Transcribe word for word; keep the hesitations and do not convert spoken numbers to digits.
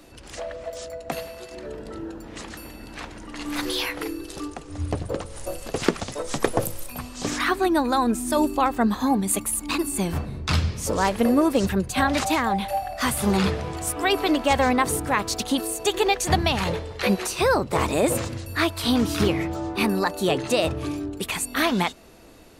Come here. Traveling alone so far from home is expensive. So I've been moving from town to town, hustling, scraping together enough scratch to keep sticking it to the man. Until, that is, I came here. And lucky I did, because I met